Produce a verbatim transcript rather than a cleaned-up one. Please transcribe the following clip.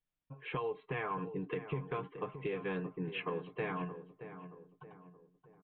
Charlestown is the kickoff of the event in Charlestown.